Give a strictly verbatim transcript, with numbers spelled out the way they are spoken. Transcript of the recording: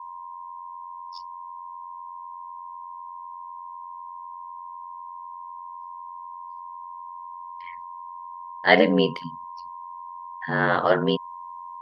अरे मीठी। हाँ और मीठी।